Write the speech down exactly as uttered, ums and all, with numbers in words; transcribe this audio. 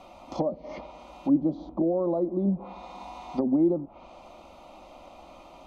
push. We just score lightly. The weight of